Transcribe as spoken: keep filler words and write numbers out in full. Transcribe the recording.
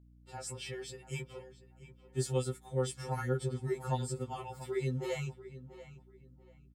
Tesla shares in April. This was, of course, prior to the recalls of the Model three in May.